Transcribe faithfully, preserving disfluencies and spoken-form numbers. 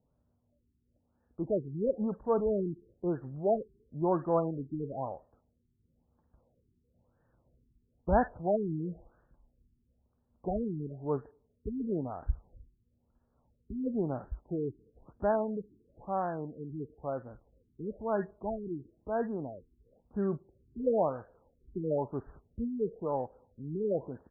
Because what you put in is what you're going to give out. That's why God was begging us, begging us to spend time in His presence. It's like God is begging us to fill ourselves with spiritual milk and